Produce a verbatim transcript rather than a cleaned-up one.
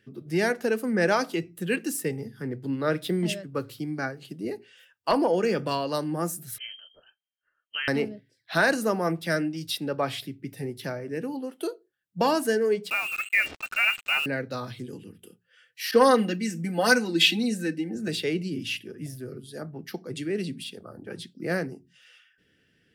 Diğer tarafı merak ettirirdi seni. Hani bunlar kimmiş Evet. bir bakayım belki diye. Ama oraya bağlanmazdı. Hani Evet. her zaman kendi içinde başlayıp biten hikayeleri olurdu. Bazen o hikayeler dahil olurdu. Şu anda biz bir Marvel işini izlediğimizde şey diye işliyor, izliyoruz ya. Bu çok acı verici bir şey bence, acıklı yani.